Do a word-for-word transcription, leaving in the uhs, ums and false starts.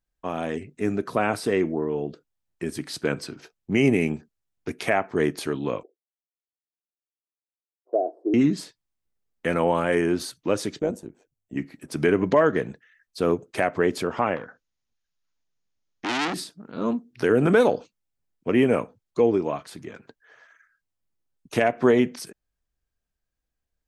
I, in the Class A world, is expensive, meaning the cap rates are low. Class B's, N O I is less expensive. You, it's a bit of a bargain, so cap rates are higher. B's, well, they're in the middle. What do you know? Goldilocks again. Cap rates